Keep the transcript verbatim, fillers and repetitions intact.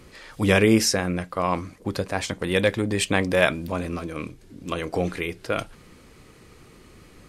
ugyan része ennek a kutatásnak vagy érdeklődésnek, de van egy nagyon, nagyon konkrét